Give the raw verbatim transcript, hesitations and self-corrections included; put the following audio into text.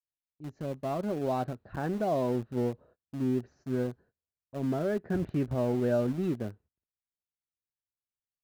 It's about what kind of lives American people will lead.